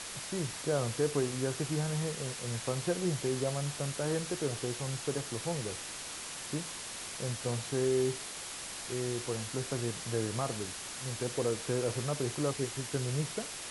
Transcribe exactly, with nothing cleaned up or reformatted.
Sí, claro, entonces pues ya se fijan en, en- en el fanservice, entonces llaman tanta gente, pero entonces son historias profundas, ¿sí? Entonces, eh, por ejemplo, esta de, de Marvel, entonces por hacer, hacer una película fe- feminista,